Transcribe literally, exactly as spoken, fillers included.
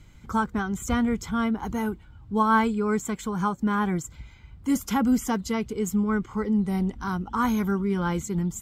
o'clock Mountain Standard Time about why your sexual health matters. This taboo subject is more important than um, I ever realized, and I'm